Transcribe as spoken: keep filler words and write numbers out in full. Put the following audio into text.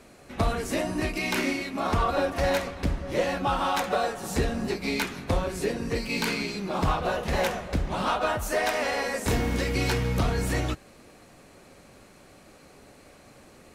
और जिंदगी मोहब्बत है, ये मोहब्बत जिंदगी, और जिंदगी मोहब्बत है, मोहब्बत से जिंदगी और जिंदगी।